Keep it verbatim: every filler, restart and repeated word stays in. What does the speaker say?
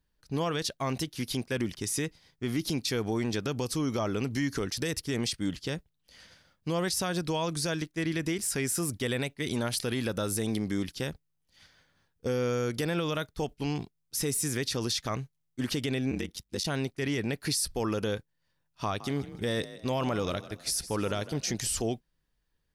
Norveç antik Vikingler ülkesi ve Viking çağı boyunca da Batı uygarlığını büyük ölçüde etkilemiş bir ülke. Norveç sadece doğal güzellikleriyle değil, sayısız gelenek ve inançlarıyla da zengin bir ülke. Ee, genel olarak toplum sessiz ve çalışkan. Ülke genelinde kitle şenlikleri yerine kış sporları hakim ve normal olarak da kış sporları hakim çünkü soğuk